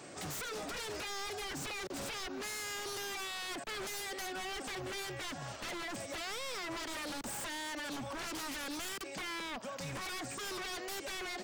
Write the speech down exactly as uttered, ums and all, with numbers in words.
cincuenta años en familia. Se viene en nuevo segmento. Ahí está, María Lozada, el cuello de Lito, la Silvanita de